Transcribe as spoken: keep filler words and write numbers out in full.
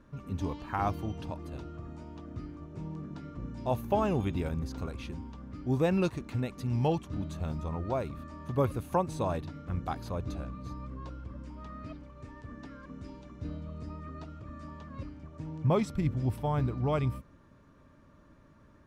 into a powerful top ten. Our final video in this collection will then look at connecting multiple turns on a wave for both the front side and backside turns. Most people will find that riding